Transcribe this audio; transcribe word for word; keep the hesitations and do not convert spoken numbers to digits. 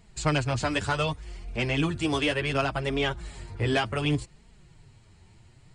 personas nos han dejado en el último día debido a la pandemia en la provincia.